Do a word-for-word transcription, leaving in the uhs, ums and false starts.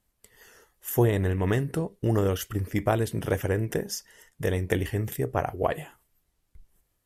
Fue en el momento uno de los principales referentes de la inteligencia paraguaya.